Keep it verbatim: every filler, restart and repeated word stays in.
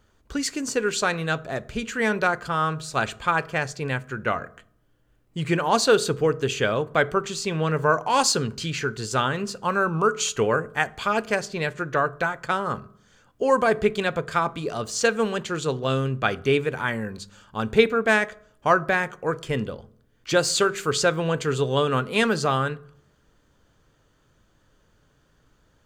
please consider signing up at patreon.com slash podcasting after dark. You can also support the show by purchasing one of our awesome t-shirt designs on our merch store at podcasting after dark dot com, or by picking up a copy of Seven Winters Alone by David Irons on paperback, hardback, or Kindle. Just search for Seven Winters Alone on Amazon